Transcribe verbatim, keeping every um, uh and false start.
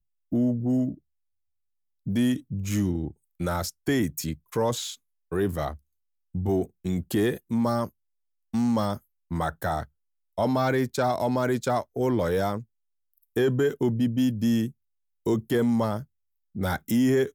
ugwu dị jụụ na steeti Cross River bụ nke ma mma maka ọmarịcha ọmarịcha ụlọ ya, ebe obibi dị oke mma na ihe